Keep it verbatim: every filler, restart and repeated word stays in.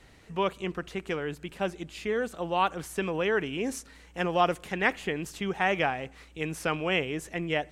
book in particular is because it shares a lot of similarities and a lot of connections to Haggai in some ways, and yet